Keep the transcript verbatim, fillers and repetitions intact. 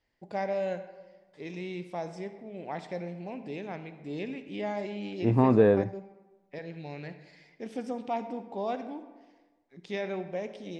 O cara, ele fazia com, acho que era o irmão dele, um amigo dele, e aí ele Irmão fez uma parte dele. do, era irmão, né? Ele fez uma parte do código, que era o back